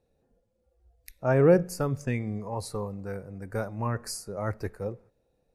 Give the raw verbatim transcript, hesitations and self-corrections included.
I read something also in the in the Marx article